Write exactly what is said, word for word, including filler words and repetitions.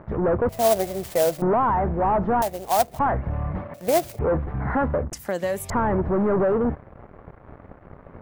Local television shows live while driving are parked. This is perfect for those times when you're waiting